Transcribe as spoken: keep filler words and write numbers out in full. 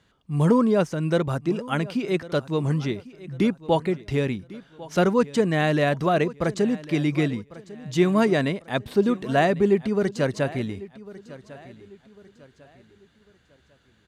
म्हणून या संदर्भातील आणखी एक तत्त्व म्हणजे डीप पॉकेट थिअरी, सर्वोच्च न्यायालयाद्वारे प्रचलित केली गेली, जेव्हा याने ॲब्सोल्यूट लायबिलिटीवर चर्चा केली.